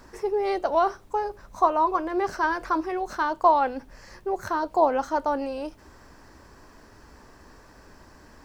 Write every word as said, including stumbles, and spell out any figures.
พี่เมย์แต่ว่าก็ขอร้องก่อนได้ไหมคะทำให้ลูกค้าก่อนลูกค้าโกรธแล้วค่ะตอนนี้